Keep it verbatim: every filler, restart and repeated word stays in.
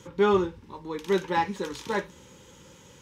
Building. My boy Britt's back. He said respect.